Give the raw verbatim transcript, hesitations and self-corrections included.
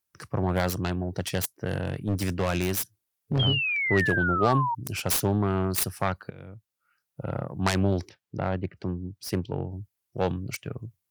că promovează mai mult acest uh, individualism. Uh-huh. Da? Uite, un om își asumă să facă uh, mai mult, da? Decât un simplu om, nu știu,